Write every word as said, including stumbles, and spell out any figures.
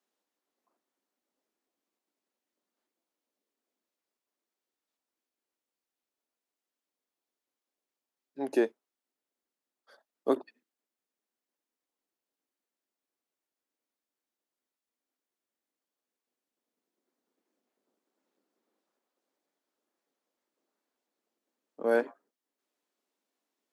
OK. OK. Ouais.